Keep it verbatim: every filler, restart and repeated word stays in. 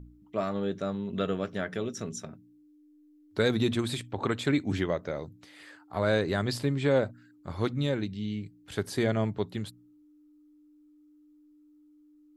plánuji tam darovat nějaké licence. To je vidět, že už jsi pokročilý uživatel. Ale já myslím, že hodně lidí přeci jenom pod tím